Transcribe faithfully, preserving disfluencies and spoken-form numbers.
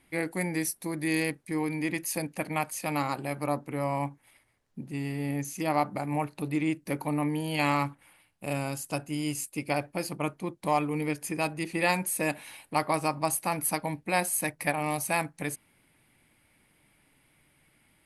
E quindi studi più indirizzo internazionale, proprio di sia, vabbè, molto diritto, economia, eh, statistica e poi soprattutto all'Università di Firenze la cosa abbastanza complessa è che erano sempre